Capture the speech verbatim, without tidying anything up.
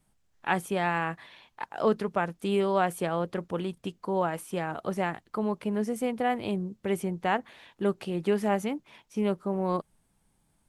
hacia otro partido, hacia otro político, hacia, o sea, como que no se centran en presentar lo que ellos hacen, sino como